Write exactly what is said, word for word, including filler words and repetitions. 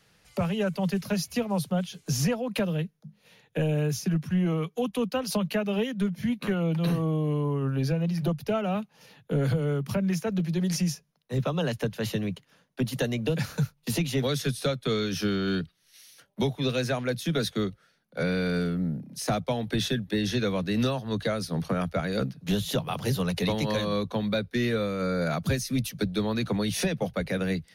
Paris a tenté treize tirs dans ce match, zéro cadré. Euh, c'est le plus euh, haut total sans cadrer depuis que nos, les analystes d'Opta là, euh, prennent les stats depuis deux mille six. Elle est pas mal la stat Fashion Week. Petite anecdote. Tu sais que j'ai. Moi, cette stat, euh, je beaucoup de réserves là-dessus parce que euh, ça n'a pas empêché le P S G d'avoir d'énormes occasions en première période. Bien sûr, bah après ils ont la qualité quand, quand même. Euh, quand Mbappé, euh, après oui, tu peux te demander comment il fait pour pas cadrer.